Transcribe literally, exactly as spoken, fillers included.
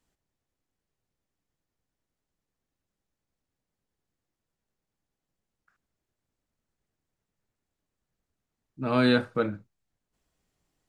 No, ya, bueno.